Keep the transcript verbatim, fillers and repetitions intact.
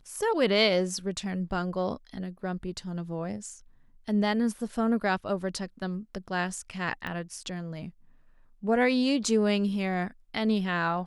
"So it is," returned Bungle in a grumpy tone of voice. And then as the phonograph overtook them, the glass cat added sternly, "What are you doing here, anyhow?"